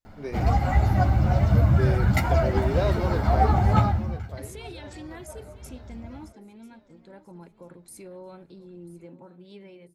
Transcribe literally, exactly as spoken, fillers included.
de, de, de movilidad, ¿no? del país, ¿no? del país. Sí, y al final sí, sí tenemos también una cultura como de corrupción y de mordida y de